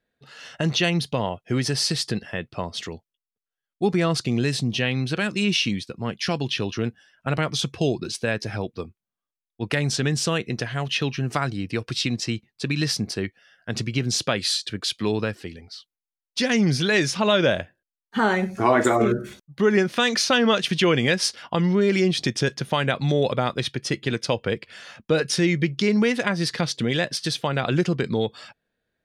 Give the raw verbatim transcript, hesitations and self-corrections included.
and James Barr, who is Assistant Head Pastoral. We'll be asking Liz and James about the issues that might trouble children and about the support that's there to help them. We'll gain some insight into how children value the opportunity to be listened to and to be given space to explore their feelings. James, Liz, hello there. Hi. Hi, Darren. Brilliant. Thanks so much for joining us. I'm really interested to, to find out more about this particular topic. But to begin with, as is customary, let's just find out a little bit more